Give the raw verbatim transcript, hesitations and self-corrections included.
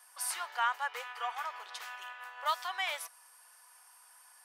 गाँ भाव ग्रहण कर प्रथमे